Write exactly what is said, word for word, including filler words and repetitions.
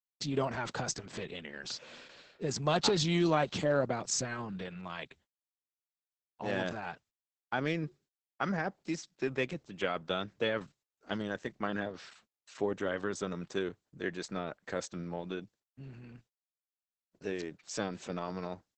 you don't have custom fit in-ears. As much as you like care about sound and like all yeah. of that. I mean, I'm happy these they get the job done. They have, I mean, I think mine have four drivers on them too. They're just not custom molded. Mm-hmm. They sound phenomenal.